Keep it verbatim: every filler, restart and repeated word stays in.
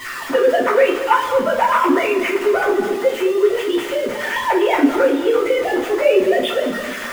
There was a great battle for the army.